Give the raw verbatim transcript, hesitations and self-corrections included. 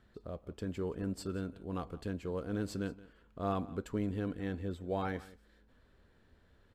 a potential incident, well not potential, an incident um, between him and his wife.